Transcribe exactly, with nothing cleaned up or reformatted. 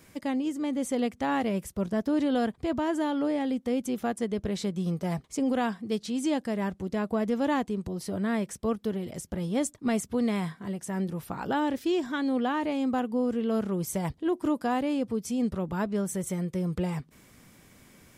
mecanisme de selectare a exportatorilor pe baza loialității față de președinte. Singura decizie care ar putea cu adevărat impulsiona exporturile spre est, mai spune Alexandru Fala, ar fi anularea embargourilor ruse, lucru care e puțin probabil să se întâmple.